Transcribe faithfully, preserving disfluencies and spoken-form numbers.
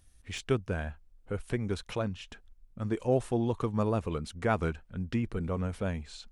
She stood there, her fingers clenched, and the awful look of malevolence gathered and deepened on her face.